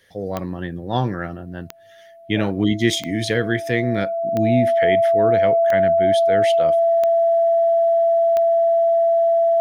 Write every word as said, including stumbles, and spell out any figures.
a whole lot of money in the long run. And then, you know, we just use everything that we've paid for to help kind of boost their stuff.